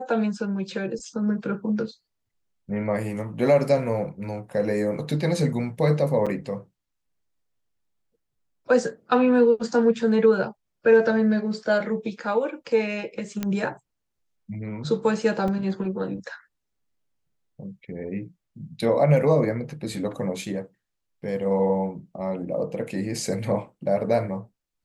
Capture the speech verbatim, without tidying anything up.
también son muy chéveres, son muy profundos. Me imagino. Yo la verdad no, nunca he leído. ¿Tú tienes algún poeta favorito? Pues a mí me gusta mucho Neruda, pero también me gusta Rupi Kaur, que es india. Ujú, Su poesía también es muy bonita. ok. Yo a Neruda obviamente pues sí lo conocía, pero a la otra que dijiste no, la verdad no.